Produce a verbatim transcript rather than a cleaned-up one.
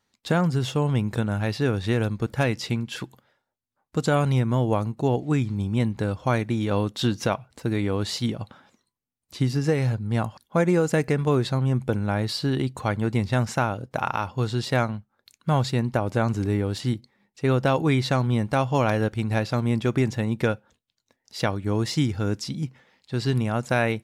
这样子说明可能还是有些人不太清楚。不知道你有没有玩过 Wii 里面的坏利欧制造这个游戏哦？其实这也很妙，坏利欧在 Game Boy 上面本来是一款有点像萨尔达或是像冒险岛这样子的游戏，结果到 Wii 上面，到后来的平台上面就变成一个小游戏合集，就是你要在